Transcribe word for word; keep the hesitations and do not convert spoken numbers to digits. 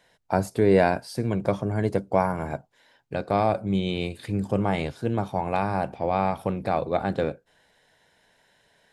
ออสเตรียซึ่งมันก็ค่อนข้างที่จะกว้างอะครับแล้วก็มีคิงคนใหม่ขึ้นมาครองราชย์เพราะว่าคนเก่าก็อาจจะ